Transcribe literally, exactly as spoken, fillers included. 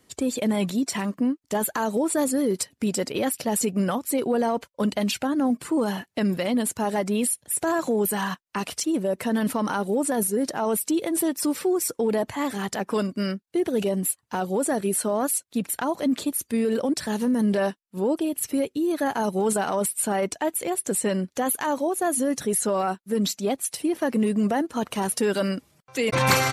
Richtig Energie tanken? Das Arosa Sylt bietet erstklassigen Nordseeurlaub und Entspannung pur im Wellnessparadies Spa Rosa. Aktive können vom Arosa Sylt aus die Insel zu Fuß oder per Rad erkunden. Übrigens, Arosa Resorts gibt's auch in Kitzbühel und Travemünde. Wo geht's für Ihre Arosa-Auszeit als erstes hin? Das Arosa Sylt Resort wünscht jetzt viel Vergnügen beim Podcast hören. Den